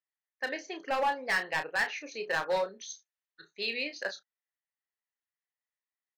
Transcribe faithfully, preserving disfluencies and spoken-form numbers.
També s'inclouen llangardaixos i dragons, amfibis,